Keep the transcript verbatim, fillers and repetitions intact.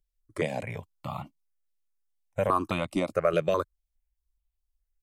kääriuttaan. Rantoja kiertävälle val...